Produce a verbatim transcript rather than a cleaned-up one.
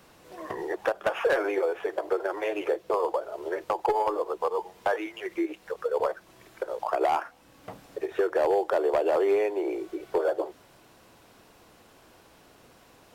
está placer, digo, de ser campeón de América y todo. Bueno, a mí me tocó, lo recuerdo con cariño y listo, pero bueno, pero ojalá, deseo que a Boca le vaya bien y, y pueda continuar.